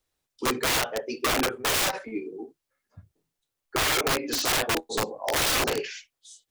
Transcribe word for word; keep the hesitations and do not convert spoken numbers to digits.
we've got at the end of Matthew, go and make disciples of all nations.